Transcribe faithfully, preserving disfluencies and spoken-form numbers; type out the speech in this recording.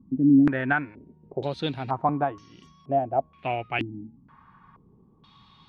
จะมีอย่างใดนั้นพวกเขาเชิญทานรับฟังได้ในอันดับต่อไป